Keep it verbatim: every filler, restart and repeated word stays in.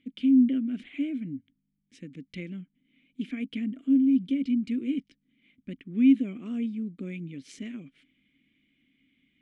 "The kingdom of heaven," said the tailor, "if I can only get into it. But whither are you going yourself?"